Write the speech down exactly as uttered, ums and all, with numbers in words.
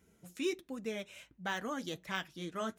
مفید بوده برای تغییرات